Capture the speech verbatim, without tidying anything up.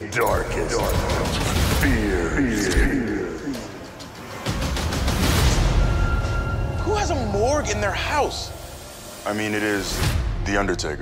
Darkest, darkest fear. fear. Who has a morgue in their house? I mean, it is The Undertaker.